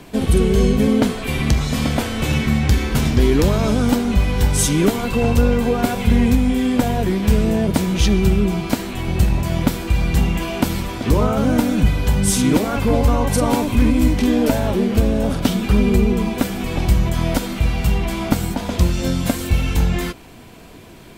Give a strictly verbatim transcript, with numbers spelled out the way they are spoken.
Mais loin, si loin qu'on ne voit plus la lumière du jour. Loin, si loin qu'on n'entend plus que la rumeur qui court.